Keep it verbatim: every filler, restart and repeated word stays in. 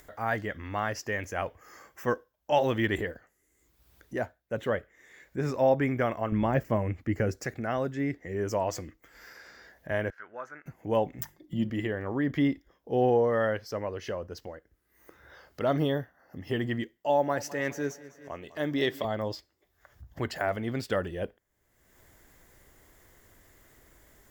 I get my stance out for all of you to hear. Yeah, that's right. This is all being done on my phone because technology is awesome. And if it wasn't, well, you'd be hearing a repeat or some other show at this point. But I'm here. I'm here to give you all my stances on the N B A Finals, which haven't even started yet.